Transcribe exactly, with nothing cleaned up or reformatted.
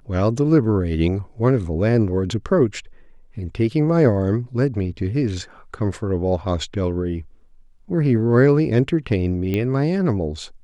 While deliberating, one of the landlords approached, and taking my arm, led me to his comfortable hostelry, where he royally entertained me and my animals.